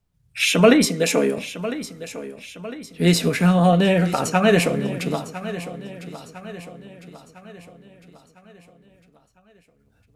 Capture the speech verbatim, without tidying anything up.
什么类型的手游？什么类型的手游？什么类型？学习求生哦，那是打枪类的手游，我知道。枪类的手游，我知道。枪类的手游，我知道。枪类的手游，我知道。枪类的手游，我知道。枪类的手游，我知道。枪类的手游。